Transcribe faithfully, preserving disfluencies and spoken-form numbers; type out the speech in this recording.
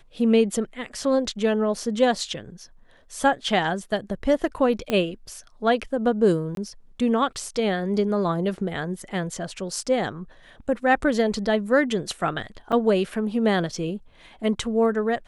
he made some excellent general suggestions, such as that the pithecoid apes, like the baboons, do not stand in the line of man's ancestral stem, but represent a divergence from it, away from humanity, and toward a